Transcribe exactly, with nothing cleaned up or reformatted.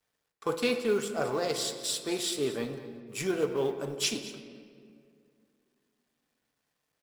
Potatoes are less space-saving, durable and cheap.